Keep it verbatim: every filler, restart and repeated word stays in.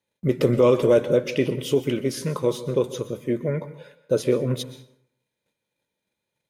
Mit dem World Wide Web steht uns so viel Wissen kostenlos zur Verfügung, dass wir uns